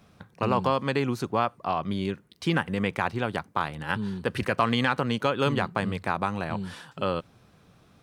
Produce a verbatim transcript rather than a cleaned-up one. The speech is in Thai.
แล้วเราก็ไม่ได้รู้สึกว่าเอ่อมีที่ไหนในอเมริกาที่เราอยากไปนะแต่ผิดกับตอนนี้นะตอนนี้ก็เริ่มอยากไปอเมริกาบ้างแล้วเออ